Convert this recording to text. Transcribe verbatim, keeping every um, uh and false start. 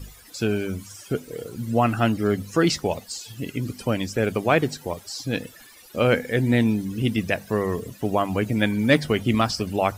to one hundred free squats in between instead of the weighted squats. Uh, and then he did that for for one week, and then the next week he must have like